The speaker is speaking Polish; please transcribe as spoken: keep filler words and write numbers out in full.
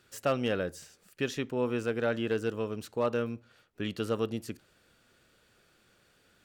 Stal Mielec. W pierwszej połowie zagrali rezerwowym składem. Byli to zawodnicy,